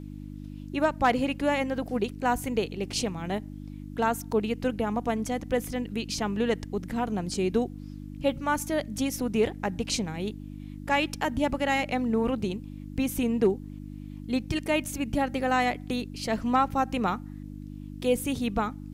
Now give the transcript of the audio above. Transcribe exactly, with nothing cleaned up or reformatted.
ഇവ പരിഹരിക്കുക എന്നതുകൂടി ക്ലാസിന്റെ ലക്ഷ്യമാണ്. ക്ലാസ് കൊടിയത്തൂർ ഗ്രാമപഞ്ചായത്ത് പ്രസിഡന്റ് വി ഷംലുലത്ത് ഉദ്ഘാടനം ചെയ്തു. ഹെഡ്മാസ്റ്റർ ജി സുധീർ അധ്യക്ഷനായി. കൈറ്റ് അധ്യാപകരായ M Nooruddeen, P Sindhu, little Kites വിദ്യാർത്ഥികളായ T Shahma Fathima, K C Hiba,